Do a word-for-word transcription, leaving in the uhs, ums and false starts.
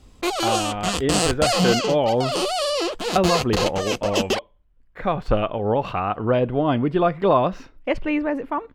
uh, in possession of a lovely bottle of Carta Roja red wine. Would you like a glass? Yes, please. Where's it from?